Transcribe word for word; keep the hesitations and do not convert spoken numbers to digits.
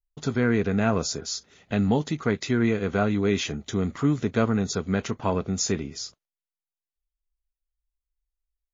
multivariate analysis, and multi-criteria evaluation to improve the governance of metropolitan cities.